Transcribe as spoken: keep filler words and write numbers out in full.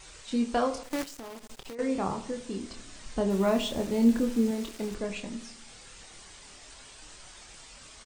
She felt herself carried off her feet by the rush of incoherent impressions.